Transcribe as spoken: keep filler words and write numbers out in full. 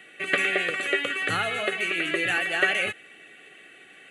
आओ दिल राजा रे।